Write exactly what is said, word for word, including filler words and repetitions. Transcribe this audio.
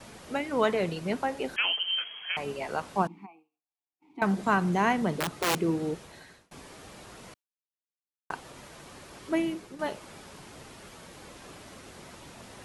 ไม่รู้ว่าเดี๋ยวนี้ไม่ค่อยมีใครไทยอะละครไทยจำความได้เหมือนจะเคยดูไม่ไม่